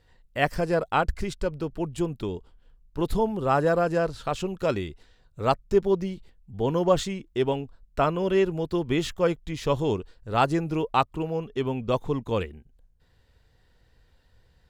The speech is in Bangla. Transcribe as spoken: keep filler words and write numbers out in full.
এক হাজার আট খ্রিস্টাব্দ পর্যন্ত প্রথম রাজারাজার শাসনকালে রাত্তেপদি, বনবাসী এবং তানোরের মতো বেশ কয়েকটি শহর রাজেন্দ্র আক্রমণ এবং দখল করেন।